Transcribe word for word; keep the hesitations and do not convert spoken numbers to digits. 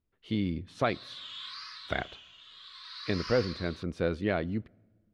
he cites that in the present tense and says, yeah, you